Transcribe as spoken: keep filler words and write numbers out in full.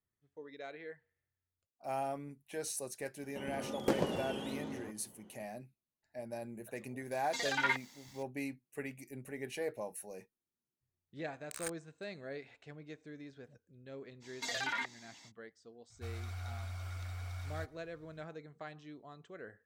before we get out of here? Um, just let's get through the international break without any injuries if we can. And then if they can do that, then we will be pretty in pretty good shape, hopefully. Yeah, that's always the thing, right? Can we get through these with no injuries? I hate the international break, so we'll see. Um, Mark, let everyone know how they can find you on Twitter.